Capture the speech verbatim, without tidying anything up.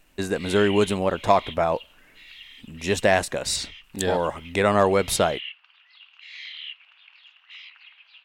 is that Missouri Woods and Water talked about, just ask us yeah. or get on our website.